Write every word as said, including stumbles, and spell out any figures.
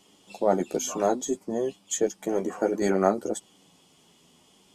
quali personaggi ne cerchino di far dire un altro